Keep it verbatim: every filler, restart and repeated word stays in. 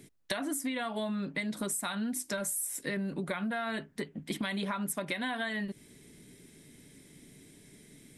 Das ist wiederum interessant, dass in Uganda, d- ich meine, die haben zwar generell